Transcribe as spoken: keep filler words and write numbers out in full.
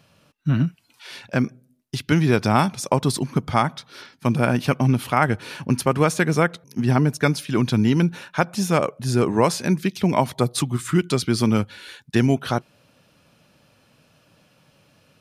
Mhm. Ähm, ich bin wieder da, das Auto ist umgeparkt, von daher, ich habe noch eine Frage. Und zwar, du hast ja gesagt, wir haben jetzt ganz viele Unternehmen. Hat dieser, diese R O S-Entwicklung auch dazu geführt, dass wir so eine Demokratie